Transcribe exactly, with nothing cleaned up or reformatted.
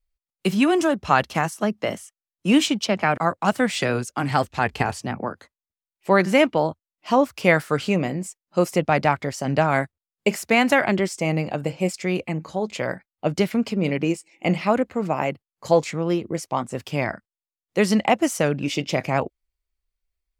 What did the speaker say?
If you enjoyed podcasts like this, you should check out our other shows on Health Podcast Network. For example, Healthcare for Humans, hosted by Doctor Sundar, expands our understanding of the history and culture of different communities and how to provide culturally responsive care. There's an episode you should check out